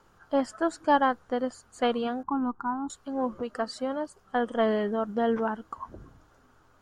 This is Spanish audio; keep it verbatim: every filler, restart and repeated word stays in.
Estos caracteres serían colocados en ubicaciones alrededor del barco.